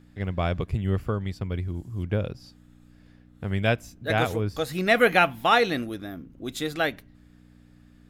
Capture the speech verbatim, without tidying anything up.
going to buy, but can you refer me somebody who, who does? I mean, that's yeah, that cause, was because he never got violent with them, which is like